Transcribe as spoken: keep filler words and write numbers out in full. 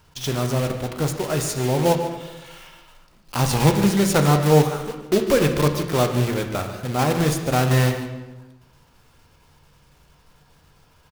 Ešte na záver podcastu aj slovo a zhodli sme sa na dvoch úplne protikladných vetách. Na jednej strane